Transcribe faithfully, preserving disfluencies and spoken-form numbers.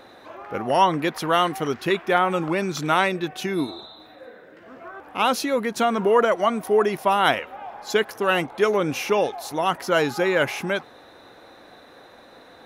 But Wong gets around for the takedown and wins nine to two. Osseo gets on the board at one forty-five. Sixth-ranked Dylan Schultz locks Isaiah Schmidt